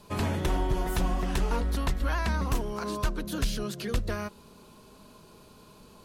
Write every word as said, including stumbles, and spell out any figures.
I just stop it to show skill down.